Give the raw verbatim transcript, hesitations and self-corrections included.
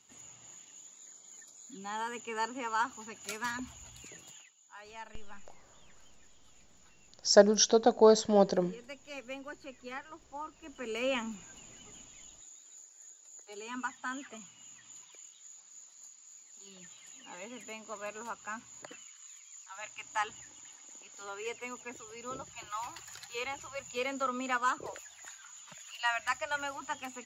Nada de quedarse abajo, se quedan ahí arriba. Салют, что такое смотрим? Es de que vengo a chequearlos porque pelean. Pelean bastante. Y a veces vengo a verlos acá. A ver qué tal. Y todavía tengo que subir unos que no quieren subir, quieren dormir abajo. Y la verdad que no me gusta que se